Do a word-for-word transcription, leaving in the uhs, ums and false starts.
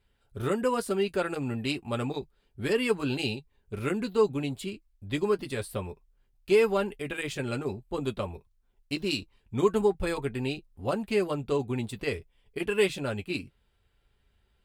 రెండవ సమీకరణం నుండి మనము వేరియబుల్ ని రెండుతో గుణించి దిగుమతి చేస్తాము, కే వన్ ఇటరేషన్లను పొందుతాము. ఇది నూట ముప్పై ఒకటిని వన్ కే వన్ తో గుణించితే ఇటరేషనానికి